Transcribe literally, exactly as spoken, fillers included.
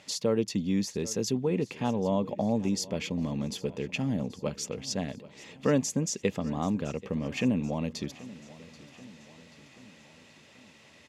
started to use this as a way to catalog all these special moments with their child, Wexler said. For instance, if a mom got a promotion and wanted to